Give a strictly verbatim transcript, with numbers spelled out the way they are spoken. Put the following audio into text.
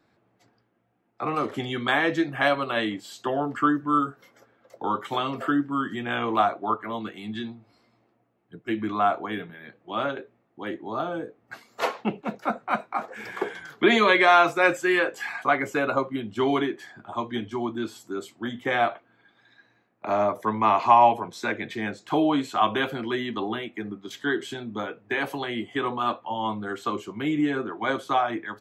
I don't know, can you imagine having a stormtrooper or a clone trooper, you know, like working on the engine? And people be like, wait a minute, what? Wait, what? But anyway, guys, that's it. Like I said, I hope you enjoyed it. I hope you enjoyed this, this recap uh, from my haul from Second Chance Toys. I'll definitely leave a link in the description, but definitely hit them up on their social media, their website, everything.